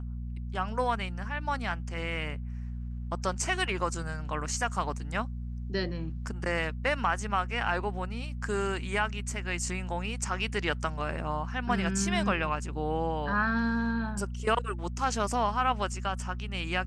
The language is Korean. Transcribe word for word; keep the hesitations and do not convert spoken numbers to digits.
양로원에 있는 할머니한테 어떤 책을 읽어주는 걸로 시작하거든요. 네네. 근데 맨 마지막에 알고 보니 그 이야기 책의 주인공이 자기들이었던 거예요. 할머니가 치매에 음, 걸려가지고. 아, 그래서 기억을 못 하셔서 할아버지가 자기네 이야기